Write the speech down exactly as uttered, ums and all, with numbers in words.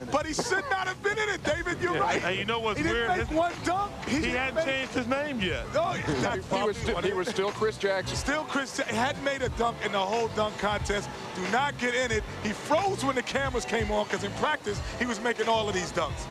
But he should not have been in it, David. You're yeah. right. And you know what's he weird? He didn't make one dunk. He, he hadn't make... changed his name yet. No, he, was still, he was still Chris Jackson. Still Chris Jackson. He hadn't made a dunk in the whole dunk contest. Do not get in it. He froze when the cameras came on because in practice, he was making all of these dunks.